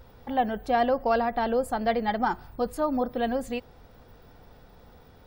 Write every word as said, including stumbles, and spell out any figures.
నృత్యాలు కోలాటాలు సందడి నడుమ ఉత్సవమూర్తులను శ్రీ